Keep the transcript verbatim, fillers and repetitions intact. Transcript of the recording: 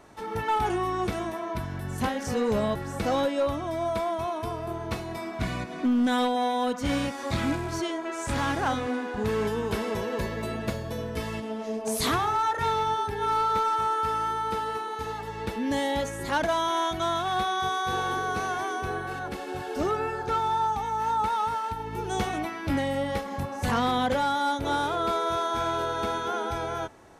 너로도 살 수 없어요. 나 오직 당신 사랑뿐. 사랑아 내 사랑아 둘도 없는 내 사랑아.